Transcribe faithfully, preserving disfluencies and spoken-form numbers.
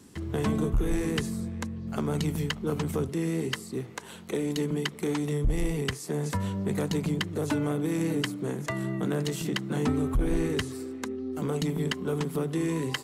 I ain't go crazy. I'ma give you loving for this, yeah. Girl, you didn't make, girl, you didn't make sense. Make I take you down to my basement. On that shit, now you go crazy. I'ma give you loving for this.